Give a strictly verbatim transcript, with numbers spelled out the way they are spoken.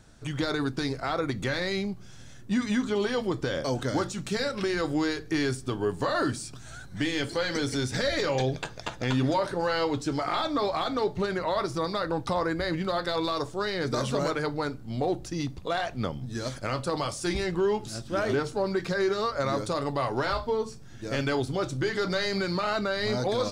You got everything out of the game. You you can live with that. Okay. What you can't live with is the reverse. Being famous as hell, and you walk around with your. I know, I know plenty of artists, and I'm not gonna call their names. You know, I got a lot of friends. That's I'm talking right. about that have went multi-platinum. Yeah. And I'm talking about singing groups. That's right. That's from Decatur, and yeah. I'm talking about rappers, yeah. and there was much bigger name than my name. My or